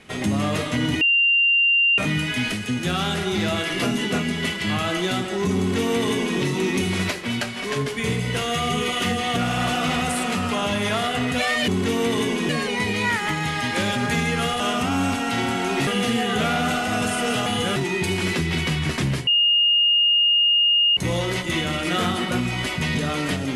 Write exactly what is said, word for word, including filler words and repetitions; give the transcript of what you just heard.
Nyanyian hanya untukmu ku pinta supaya kamu gembira, gembira selalu. Pontianak jangan